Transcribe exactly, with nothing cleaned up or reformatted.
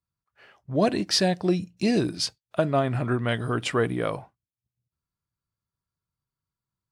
What exactly is a nine hundred megahertz radio?